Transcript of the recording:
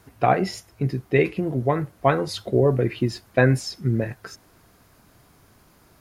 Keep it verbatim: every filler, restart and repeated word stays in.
Enticed into taking one final score by his fence Max.